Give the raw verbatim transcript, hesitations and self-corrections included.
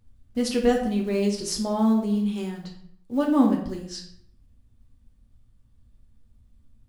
Mister Bethany raised a small, lean hand. "One moment, please."